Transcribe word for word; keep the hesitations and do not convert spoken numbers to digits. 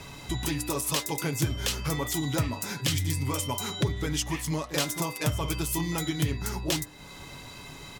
Du bringst, das hat doch keinen Sinn. Hör mal zu und lern mal, wie ich diesen Vers mach. Und wenn ich kurz mal ernsthaft, ernsthaft wird es unangenehm. Und